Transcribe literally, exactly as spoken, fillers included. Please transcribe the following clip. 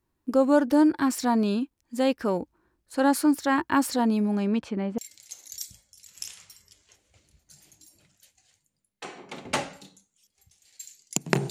ग'बर्धन आसरानी, जायखौ सरासनस्रा आसरानी मुङै मिथिनाय जायो।